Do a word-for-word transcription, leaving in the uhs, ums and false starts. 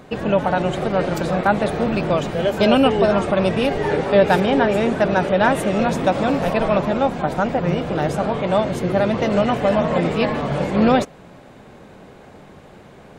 Para nosotros, los representantes públicos, que no nos podemos permitir, pero también a nivel internacional, en una situación, hay que reconocerlo, bastante ridícula. Es algo que no, sinceramente no nos podemos permitir. No es